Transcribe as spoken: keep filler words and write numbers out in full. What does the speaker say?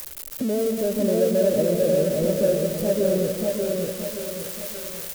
More than